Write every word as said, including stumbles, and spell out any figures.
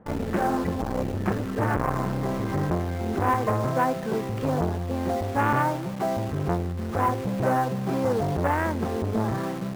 Ride a psycho killer inside. Grab the drug dealer's brand new line.